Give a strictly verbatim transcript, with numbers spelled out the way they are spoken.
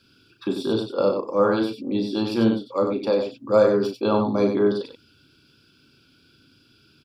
consists of artists, musicians, architects, writers, filmmakers,